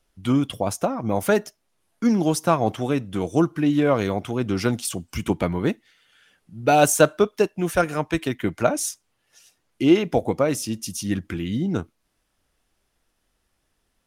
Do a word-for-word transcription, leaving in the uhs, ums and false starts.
deux, trois stars, mais en fait, une grosse star entourée de role-players et entourée de jeunes qui sont plutôt pas mauvais, bah, ça peut peut-être nous faire grimper quelques places. Et pourquoi pas essayer de titiller le play-in.